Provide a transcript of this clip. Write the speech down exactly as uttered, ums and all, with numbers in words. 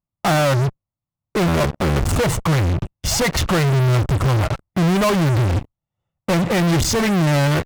uh, in the, in the fifth grade, sixth grade in North Dakota, and you know you're gay. And, and you're sitting there